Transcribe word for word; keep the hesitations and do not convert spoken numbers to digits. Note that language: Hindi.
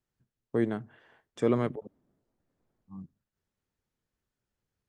कोई ना। चलो मैं